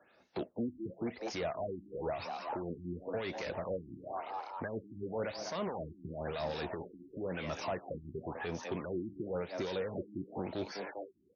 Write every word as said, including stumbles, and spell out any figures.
pitkiä aikoja kuin oikeita rollia. Me ei voida sanoa, että näillä olisi pienemmät haittavaikutukset, kun ne yksinkertaisesti ole ehdottu